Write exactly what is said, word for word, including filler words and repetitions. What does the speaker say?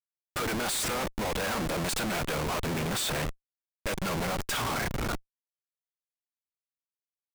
För det mesta var det enda mister Meadow hade med sig ett nummer av Time.